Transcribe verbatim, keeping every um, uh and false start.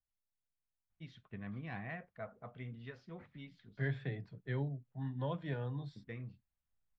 Isso, porque na minha época aprendia-se ofícios, Perfeito. Eu, com nove anos, entende?